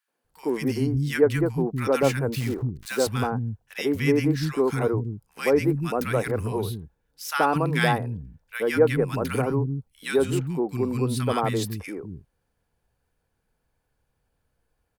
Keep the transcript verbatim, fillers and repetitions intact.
को विधि यज्ञको प्रदर्शन थियो, जसमा ऋग्वेदिक श्लोकहरू, वैदिक मन्त्र हेर्नुहोस्, सामन गायन र यज्ञ मन्त्रहरू, यजुगको गुनगुन समावेश थियो।